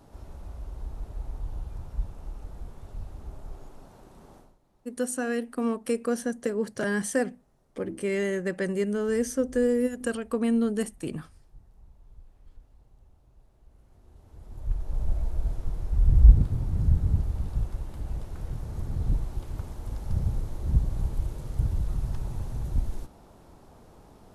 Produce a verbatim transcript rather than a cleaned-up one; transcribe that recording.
Necesito saber como qué cosas te gustan hacer, porque dependiendo de eso te, te recomiendo un destino.